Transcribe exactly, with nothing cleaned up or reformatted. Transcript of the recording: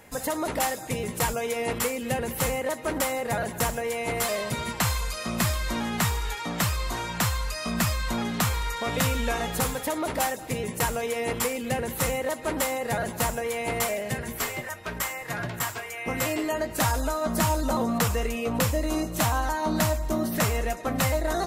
छम करती चलो ये लीलन फेर पनेरा चलो ये लीलन छम छम करती चलो ये लीलन फेर पनेरा चलो ये लीलन चालो चालो मुदरी मुदरी चाल तू फेर पनेरा